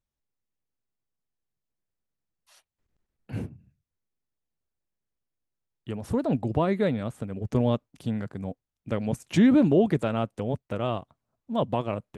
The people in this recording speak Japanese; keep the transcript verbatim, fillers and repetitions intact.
いや、もうそれでもごばいぐらいになってたんで、元の金額の。だからもう十分儲けたなって思ったら、まあバカだっ